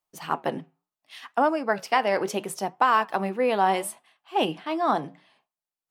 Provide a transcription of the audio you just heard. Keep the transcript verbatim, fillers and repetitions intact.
happen. And when we work together, we take a step back and we realize, hey, hang on,